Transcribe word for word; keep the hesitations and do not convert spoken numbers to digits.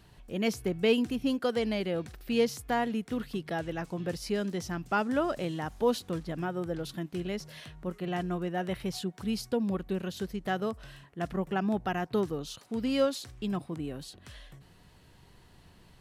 En este veinticinco de enero, fiesta litúrgica de la conversión de San Pablo, el apóstol llamado de los gentiles, porque la novedad de Jesucristo muerto y resucitado la proclamó para todos, judíos y no judíos.